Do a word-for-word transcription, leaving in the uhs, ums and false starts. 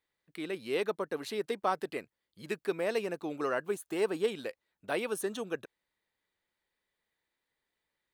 வாழ்க்கையில ஏகப்பட்ட விஷயத்தை பாத்துட்டேன். இதுக்கு மேல எனக்கு உங்களோட அட்வைஸ் தேவையே இல்ல. தயவு செஞ்சு உங்க